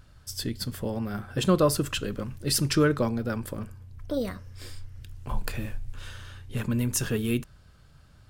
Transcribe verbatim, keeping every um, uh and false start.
das Zeug zum Vornehmen. Hast du noch das aufgeschrieben? Ist es um die Schule gegangen in dem Fall? Ja. Okay. Ja, man nimmt sich ja jeden